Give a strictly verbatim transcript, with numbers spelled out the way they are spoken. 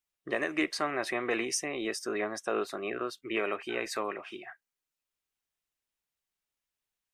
Janet Gibson nació en Belice y estudió en Estados Unidos biología y zoología.